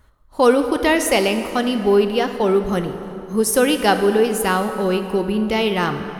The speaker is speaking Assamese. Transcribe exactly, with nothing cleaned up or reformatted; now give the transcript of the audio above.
সৰু সূতাৰ চেলেংখনি বৈ দিয়া সৰু ভনী হুঁচৰি গাবলৈ যাওঁ ঐ গোবিন্দাই ৰাম